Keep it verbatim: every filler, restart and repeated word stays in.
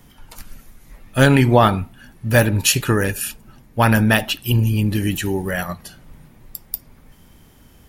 Only one, Vadim Chikarev, won a match in the individual round.